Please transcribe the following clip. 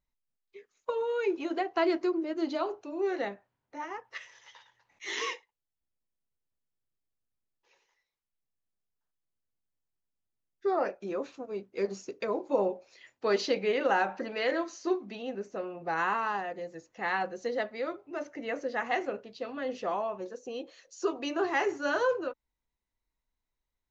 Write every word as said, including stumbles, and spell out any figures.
Foi! E o detalhe, eu tenho medo de altura, tá? Foi, e eu fui. Eu disse, eu vou. Pois cheguei lá, primeiro subindo, são várias escadas. Você já viu umas crianças já rezando, que tinham umas jovens, assim, subindo, rezando.